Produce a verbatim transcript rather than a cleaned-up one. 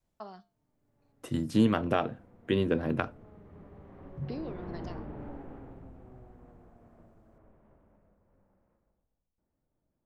好吧，体积蛮大的，比你人还大。比我人还大。